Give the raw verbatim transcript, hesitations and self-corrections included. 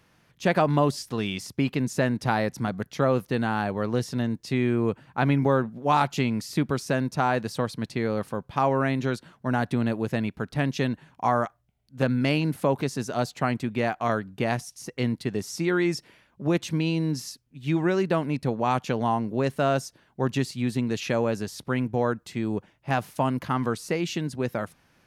Check out Mostly, Speakin' Sentai. It's my betrothed and I. We're listening to, I mean, we're watching Super Sentai, the source material for Power Rangers. We're not doing it with any pretension. Our The main focus is us trying to get our guests into the series, which means you really don't need to watch along with us. We're just using the show as a springboard to have fun conversations with our